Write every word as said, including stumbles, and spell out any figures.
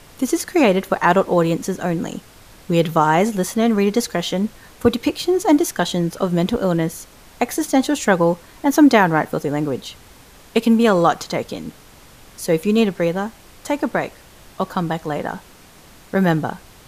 This is created for adult audiences only. We advise listener and reader discretion for depictions and discussions of mental illness, existential struggle, and some downright filthy language. It can be a lot to take in. So if you need a breather, take a break, or come back later. Remember,